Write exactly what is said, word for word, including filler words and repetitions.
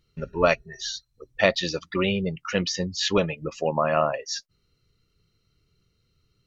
in the blackness, with patches of green and crimson swimming before my eyes.